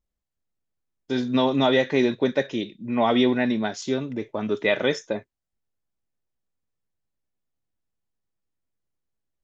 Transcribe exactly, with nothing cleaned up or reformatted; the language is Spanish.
Entonces no, no había caído en cuenta que no había una animación de cuando te arrestan.